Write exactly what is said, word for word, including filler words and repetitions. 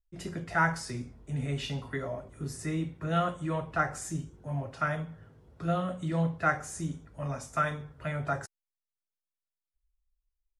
Take a taxi in Haitian Creole. You say, prends yon taxi. One more time. Prends yon taxi. One last time. Prends yon taxi.